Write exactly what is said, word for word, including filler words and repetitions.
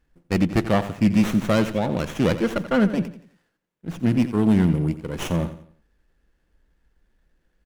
maybe pick off a few decent-sized walleyes, too. I guess I'm trying to think. This maybe earlier in the week that I saw